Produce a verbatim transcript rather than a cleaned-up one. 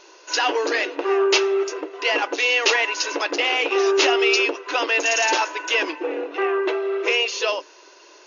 Flower ready. That I've been ready since my dad used to tell me he was coming to the house to get me. He ain't show up.